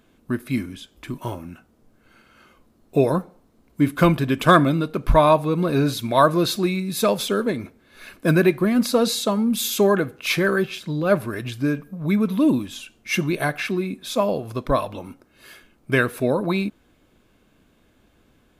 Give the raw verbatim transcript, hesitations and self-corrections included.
refuse to own. Or we've come to determine that the problem is marvelously self-serving, and that it grants us some sort of cherished leverage that we would lose should we actually solve the problem. Therefore, we